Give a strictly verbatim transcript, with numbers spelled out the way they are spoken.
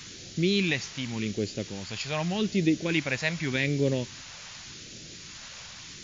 mille stimoli in questa cosa. Ci sono molti dei quali per esempio vengono